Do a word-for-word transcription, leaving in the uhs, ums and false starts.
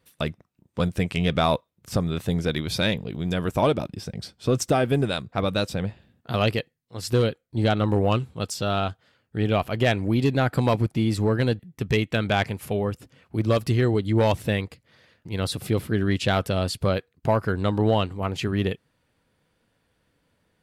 like when thinking about some of the things that he was saying. Like, we never thought about these things. So let's dive into them. How about that, Sammy? I like it. Let's do it. You got number one. Let's uh, read it off. Again, we did not come up with these. We're going to debate them back and forth. We'd love to hear what you all think, you know, so feel free to reach out to us. But Parker, number one, why don't you read it?